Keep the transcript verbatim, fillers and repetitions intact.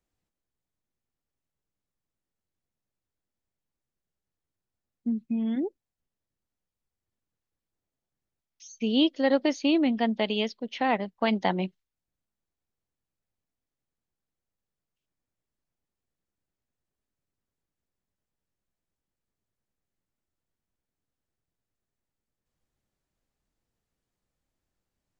Ujú. Sí, claro que sí, me encantaría escuchar. Cuéntame.